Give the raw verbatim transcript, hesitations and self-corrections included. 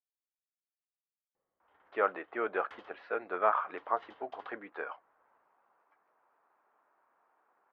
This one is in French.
Kjold et Theodor Kittelson devinrent les principaux contributeurs.